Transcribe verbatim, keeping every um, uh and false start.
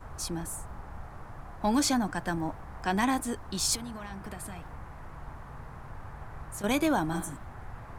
します。保護者の方も必ず一緒にご覧ください。それではまず